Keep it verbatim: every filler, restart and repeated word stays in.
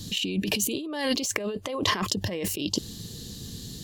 issued because the emailer discovered they would have to pay a fee to